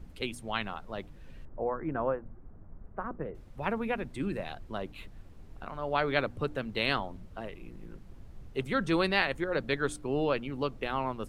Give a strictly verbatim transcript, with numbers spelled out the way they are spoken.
case, why not? Like, or, you know, it, stop it. Why do we got to do that? Like, I don't know why we got to put them down. I, if you're doing that, if you're at a bigger school and you look down on the